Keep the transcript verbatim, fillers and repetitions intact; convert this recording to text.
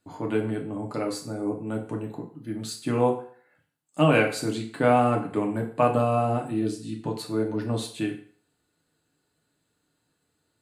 chodem jednoho krásného dne poněkud vymstilo, ale jak se říká, kdo nepadá, jezdí pod svoje možnosti.